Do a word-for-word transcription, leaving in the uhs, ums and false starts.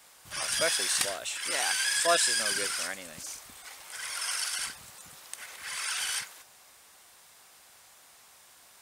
Especially slush. Yeah. Slush is no good for anything.